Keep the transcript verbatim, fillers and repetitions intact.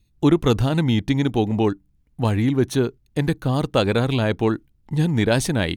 ഒരു പ്രധാന മീറ്റിംഗിന് പോകുമ്പോൾ വഴിയിൽ വച്ച് എന്റെ കാർ തകരാറിലായപ്പോൾ ഞാൻ നിരാശനായി.